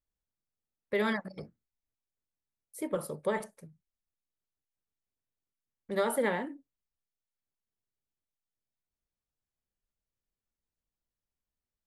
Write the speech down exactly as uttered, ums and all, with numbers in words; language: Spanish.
Pero bueno, eh, sí, por supuesto. ¿Lo vas a ir a ver?